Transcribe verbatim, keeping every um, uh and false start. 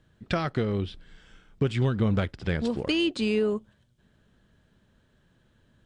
tacos, but you weren't going back to the dance we'll floor. We'll feed you.